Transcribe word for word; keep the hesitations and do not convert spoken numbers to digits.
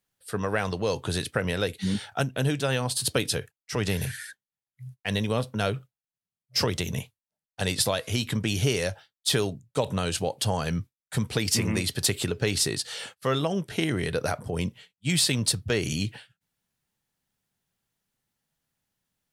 from around the world because it's Premier League. Mm-hmm. And, and who did they ask to speak to? Troy Deeney. And then he was, no, Troy Deeney. And it's like he can be here till God knows what time completing mm-hmm. these particular pieces. For a long period at that point, you seem to be